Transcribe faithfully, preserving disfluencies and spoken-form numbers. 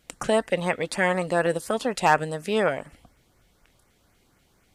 clip and hit return and go to the filter tab in the viewer.